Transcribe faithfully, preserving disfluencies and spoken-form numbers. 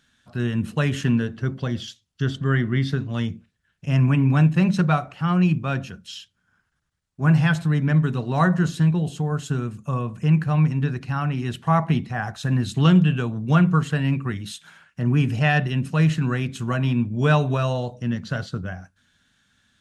the inflation that took place just very recently. And when one thinks about county budgets, one has to remember the largest single source of, of income into the county is property tax, and is limited to one percent increase. And we've had inflation rates running well, well in excess of that.